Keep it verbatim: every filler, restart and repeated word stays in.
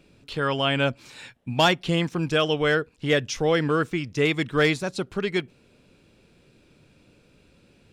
Carolina. Mike came from Delaware. He had Troy Murphy, David Graves. That's a pretty good